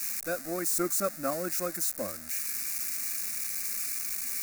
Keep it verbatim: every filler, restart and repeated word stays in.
That voice soaks up knowledge like a sponge.